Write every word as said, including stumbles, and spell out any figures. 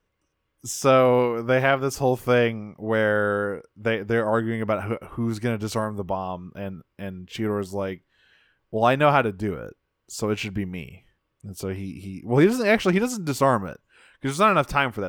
So they have this whole thing where they, they're arguing about who, who's going to disarm the bomb. And, and Chidor's like, well, I know how to do it, so it should be me. And so he, he well, he doesn't actually, he doesn't disarm it because there's not enough time for that.